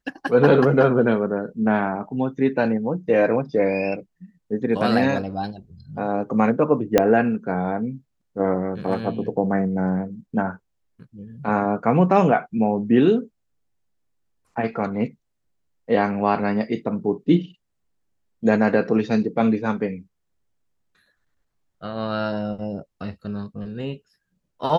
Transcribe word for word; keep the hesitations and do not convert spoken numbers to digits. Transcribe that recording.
Benar, benar, benar, benar. Nah, aku mau cerita nih, mau share, mau share. Jadi ceritanya Boleh, boleh banget. eh, kemarin tuh aku habis jalan kan ke salah satu Mm-mm. toko mainan. Nah, Mm-mm. eh, kamu tahu nggak mobil ikonik yang warnanya hitam putih dan ada tulisan Jepang di samping? Eh, Icon Iconic.